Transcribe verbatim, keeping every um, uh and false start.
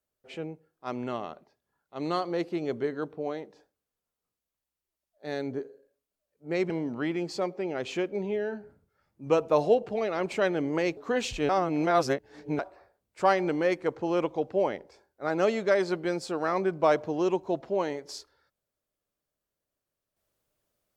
I'm not. I'm not making a bigger point. And maybe I'm reading something I shouldn't hear. But the whole point I'm trying to make Christian, not trying to make a political point. And I know you guys have been surrounded by political points